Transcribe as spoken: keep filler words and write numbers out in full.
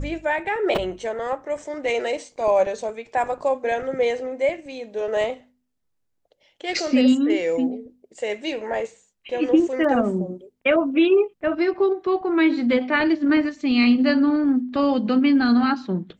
vi vagamente, eu não aprofundei na história, eu só vi que tava cobrando mesmo indevido, né? O que Sim, sim. aconteceu? Você viu? Mas que eu não fui muito a Então, fundo. eu vi, eu vi com um pouco mais de detalhes, mas assim, ainda não estou dominando o assunto.